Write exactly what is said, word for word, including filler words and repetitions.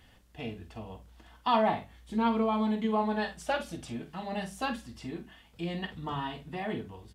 pay the toll. All right, so now what do I want to do? I want to substitute. I want to substitute in my variables.